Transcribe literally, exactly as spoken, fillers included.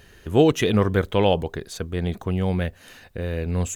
voce, e Norberto Lobo, che sebbene il cognome eh, non